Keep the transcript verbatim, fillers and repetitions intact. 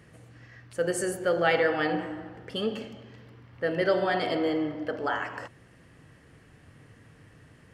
So this is the lighter one, pink, the middle one, and then the black.